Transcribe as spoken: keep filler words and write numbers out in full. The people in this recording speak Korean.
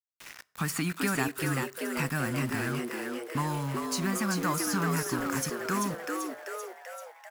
벌써 육 개월 앞으로 다가왔나봐요. 뭐 주변 상황도 어수선하고 아직도